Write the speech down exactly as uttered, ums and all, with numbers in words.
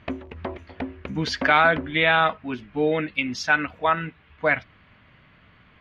Buscaglia was born in San Juan, Puerto